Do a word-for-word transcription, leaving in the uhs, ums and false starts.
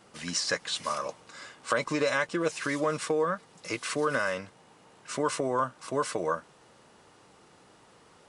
V six model. Frankly to Acura, three one four, eight four nine, four four four four.